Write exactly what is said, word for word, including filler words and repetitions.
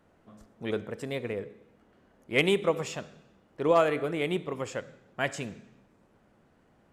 உங்களுக்கு அது பிரச்சனையே கிடையாது. எனி ப்ரொஃபஷன், திருவாதிரைக்கு வந்து எனி ப்ரொஃபஷன் மேட்சிங்.